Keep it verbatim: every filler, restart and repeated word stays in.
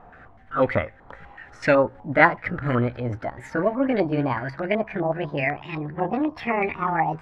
Okay, so that component is done. So what we're going to do now is we're going to come over here and we're going to turn our